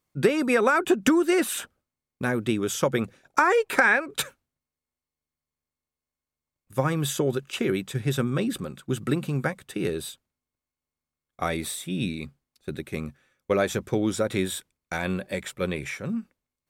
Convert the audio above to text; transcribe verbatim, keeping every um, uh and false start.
they be allowed to do this? Now Dee was sobbing. I can't. Vimes saw that Cheery, to his amazement, was blinking back tears. I see, said the king. Well, I suppose that is an explanation.